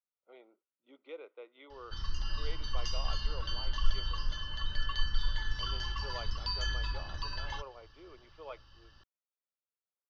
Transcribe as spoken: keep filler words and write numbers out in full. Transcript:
I mean, you get it, that you were created by God. You're a life giver. And then you feel like, I've done my job, and now what do I do? And you feel like